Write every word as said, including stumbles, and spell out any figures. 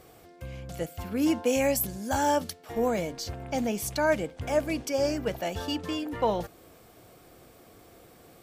The three bears loved porridge, and they started every day with a heaping bowl